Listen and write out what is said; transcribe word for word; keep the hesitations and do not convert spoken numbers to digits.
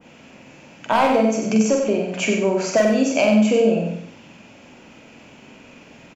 Ireland's discipline through both studies and training.